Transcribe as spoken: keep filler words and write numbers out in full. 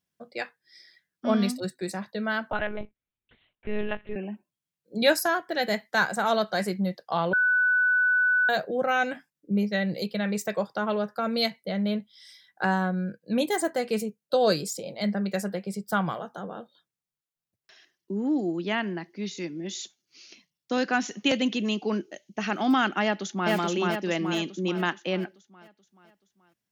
ja onnistuisi mm. pysähtymään paremmin. Kyllä, kyllä. Jos sä ajattelet, että sä aloittaisit nyt aluuran, miten ikinä mistä kohtaa haluatkaan miettiä, niin äm, mitä sä tekisit toisin? Entä mitä sä tekisit samalla tavalla? Uu, jännä kysymys. Toi kans tietenkin niin kun tähän omaan ajatusmaailmaan ajatusma- liittyen, niin, niin mä en...